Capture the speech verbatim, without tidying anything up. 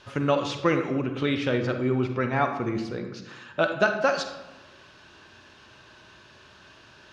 for not a sprint, all the cliches that we always bring out for these things. Uh, that that's